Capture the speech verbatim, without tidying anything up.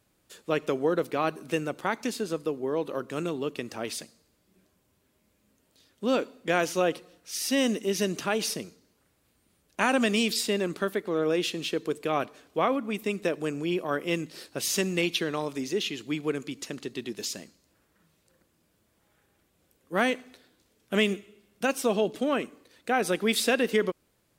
like the word of God, then the practices of the world are going to look enticing. Look, guys, like sin is enticing. Adam and Eve sin in perfect relationship with God. Why would we think that when we are in a sin nature and all of these issues, we wouldn't be tempted to do the same? Right? I mean, that's the whole point. Guys, like we've said it here before.